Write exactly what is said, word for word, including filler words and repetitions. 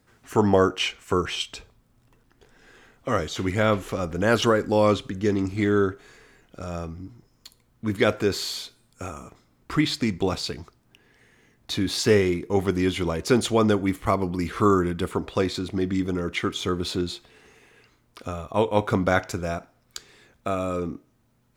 for March first. All right, so we have uh, the Nazirite laws beginning here. Um, we've got this uh, priestly blessing to say over the Israelites. And it's one that we've probably heard at different places, maybe even our church services. Uh, I'll, I'll come back to that. Uh,